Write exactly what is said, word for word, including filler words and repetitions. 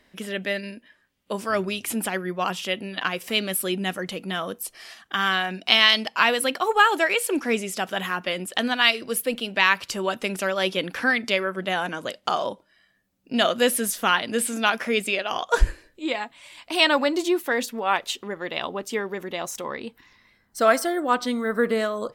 because it had been over a week since I rewatched it, and I famously never take notes. Um, and I was like, oh, wow, there is some crazy stuff that happens. And then I was thinking back to what things are like in current day Riverdale, and I was like, oh, no, this is fine. This is not crazy at all. Yeah. Hannah, when did you first watch Riverdale? What's your Riverdale story? So I started watching Riverdale